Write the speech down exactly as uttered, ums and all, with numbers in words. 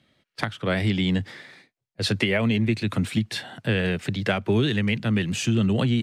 Tak skal du have, Helene. Altså, det er jo en indviklet konflikt, øh, fordi der er både elementer mellem syd og nord i